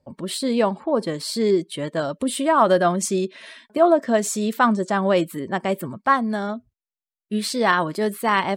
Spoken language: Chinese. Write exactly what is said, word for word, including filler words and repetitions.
不适用或者是觉得不需要的东西，丢了可惜，放着占位子，那该怎么办呢？于是啊，我就在 F